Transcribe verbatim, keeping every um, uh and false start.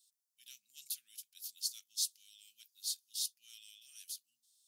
We don't want a root of bitterness. That will spoil our witness. It will spoil our lives. It will